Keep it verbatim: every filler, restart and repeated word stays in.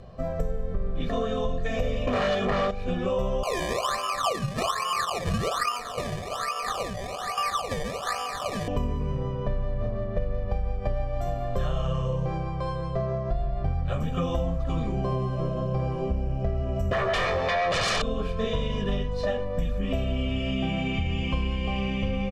以后又给爱我失落。Now, now we go to you. Your spirit set me free.